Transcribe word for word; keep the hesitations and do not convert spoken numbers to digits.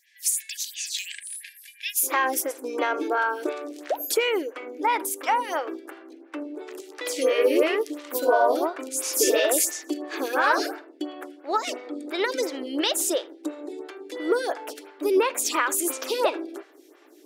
Sticky Street. This house is number two. Let's go. Two, four, six. Huh? What? The number's missing. Look, the next house is ten.